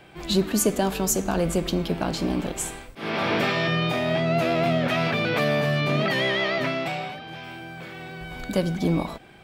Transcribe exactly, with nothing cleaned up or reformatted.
J'ai plus été influencée par Led Zeppelin que par Jimi Hendrix. David Gilmour.